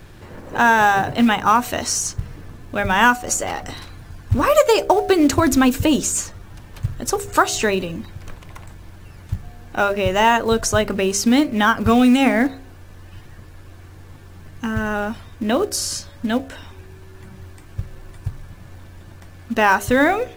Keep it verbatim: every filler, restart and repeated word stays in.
Uh, in my office. Where my office at? Why did they open towards my face? That's so frustrating. Okay, that looks like a basement. Not going there. Uh, notes? Nope. Bathroom?